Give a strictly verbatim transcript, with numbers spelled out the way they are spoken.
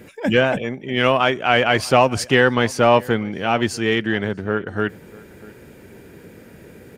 Yeah, and you know, I, I, I saw the scare myself, and obviously Adrian had heard heard